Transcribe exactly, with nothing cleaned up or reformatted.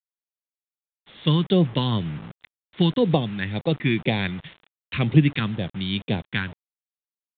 photobomb photobomb นะครับก็คือการทำพฤติกรรมแบบนี้กับการ